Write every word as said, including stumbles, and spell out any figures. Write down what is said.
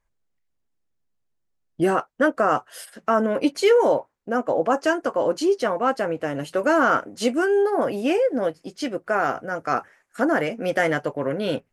いや、なんか、あの、一応、なんかおばちゃんとかおじいちゃんおばあちゃんみたいな人が、自分の家の一部か、なんか、離れみたいなところに、